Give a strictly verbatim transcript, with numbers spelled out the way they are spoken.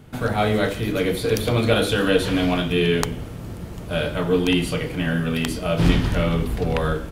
for how you actually, like if, if someone's got a service and they want to do a, a release, like a canary release of new code for